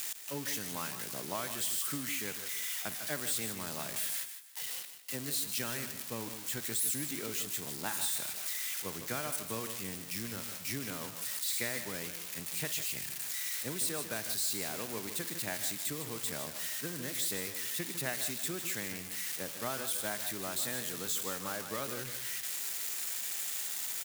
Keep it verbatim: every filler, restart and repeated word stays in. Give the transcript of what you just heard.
ocean liner, the largest cruise ship I've ever seen in my life. And this giant boat took us through the ocean to Alaska, where we got off the boat in Juneau, Juneau, Skagway, and Ketchikan. Then we sailed back to Seattle, where we took a taxi to a hotel. Then the next day, took a taxi to a train that brought us back to Los Angeles, where my brother